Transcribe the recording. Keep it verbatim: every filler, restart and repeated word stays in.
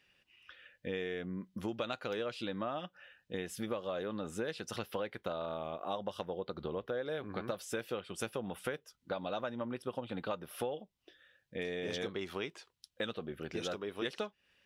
והוא בנה קריירה שלמה סביב הרעיון הזה שצריך לפרק את הארבע חברות הגדולות האלה. הוא כתב ספר שהוא ספר מופת, גם עליו אני ממליץ בחום, שנקרא The Four. יש גם בעברית? אין אותו בעברית. יש אותו בעברית? יש לו?